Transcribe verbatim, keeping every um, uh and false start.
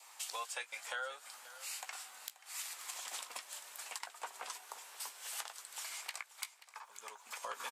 well taken care of. A little compartment.